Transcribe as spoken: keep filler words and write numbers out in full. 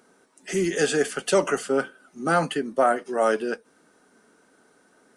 He is a photographer, mountain bike rider.